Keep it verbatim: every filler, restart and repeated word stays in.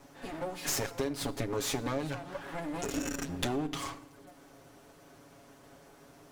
Certaines sont émotionnelles, d'autres